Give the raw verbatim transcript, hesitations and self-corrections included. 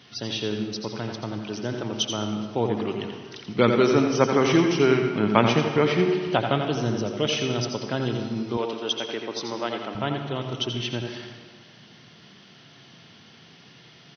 W sensie spotkania z panem prezydentem otrzymałem w połowie grudnia. Pan prezydent zaprosił, czy pan się prosił? Tak, pan prezydent zaprosił na spotkanie. Było to też takie podsumowanie kampanii, którą toczyliśmy.